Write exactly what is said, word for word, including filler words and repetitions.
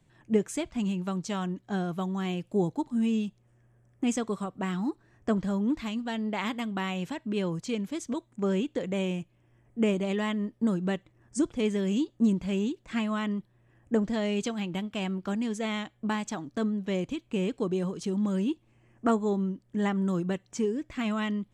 được xếp thành hình vòng tròn ở vòng ngoài của quốc huy. Ngay sau cuộc họp báo, Tổng thống Thái Anh Văn đã đăng bài phát biểu trên Facebook với tựa đề "Để Đài Loan nổi bật, giúp thế giới nhìn thấy Taiwan". Đồng thời trong ảnh đăng kèm có nêu ra ba trọng tâm về thiết kế của bìa hộ chiếu mới, bao gồm làm nổi bật chữ Taiwan,